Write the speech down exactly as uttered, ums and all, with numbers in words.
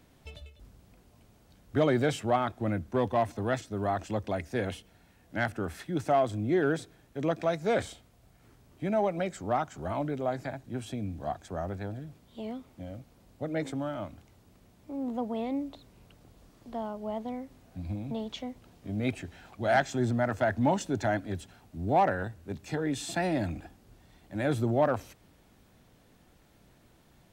Billy, this rock, when it broke off the rest of the rocks, looked like this. And after a few thousand years, it looked like this. Do you know what makes rocks rounded like that? You've seen rocks rounded, haven't you? Yeah. Yeah. What makes them round? The wind, the weather, mm-hmm. nature. In nature. Well, actually, as a matter of fact, most of the time, it's water that carries sand. And as the water